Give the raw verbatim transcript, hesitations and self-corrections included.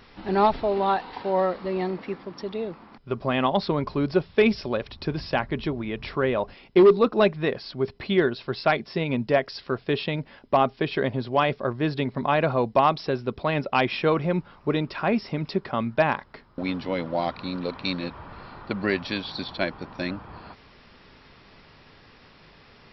an awful lot for the young people to do. The plan also includes a facelift to the Sacagawea Trail. It would look like this, with piers for sightseeing and decks for fishing. Bob Fisher and his wife are visiting from Idaho. Bob says the plans I showed him would entice him to come back. We enjoy walking, looking at the bridges, this type of thing.